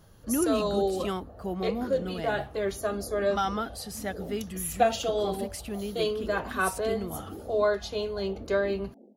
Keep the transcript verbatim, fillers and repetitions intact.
Nous so les goûtions qu'au moment de Noël, sort of maman se servait du jus pour confectionner des cakes noires. Or chain link during